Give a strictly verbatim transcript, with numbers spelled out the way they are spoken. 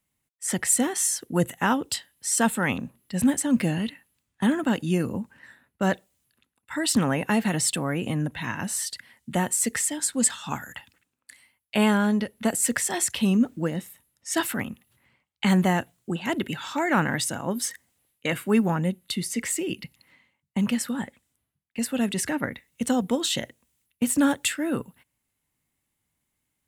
Success without suffering. Doesn't that sound good? I don't know about you, but personally, I've had a story in the past that success was hard, and that success came with suffering, and that we had to be hard on ourselves if we wanted to succeed. And guess what? Guess what I've discovered? It's all bullshit. It's not true.